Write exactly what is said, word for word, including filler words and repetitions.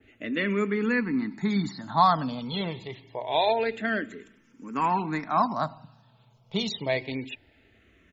And then we'll be living in peace and harmony and unity for all eternity with all the other peacemaking